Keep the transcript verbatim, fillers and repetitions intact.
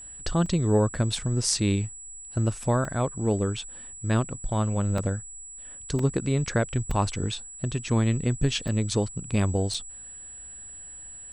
taunting roar comes from the sea, and the far-out rollers mount upon one another, to look at the entrapped impostors, and to join in impish and exultant gambols.